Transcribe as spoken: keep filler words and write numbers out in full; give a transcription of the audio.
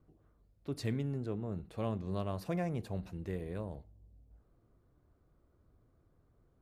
또 재밌는 점은 저랑 누나랑 성향이 정반대예요.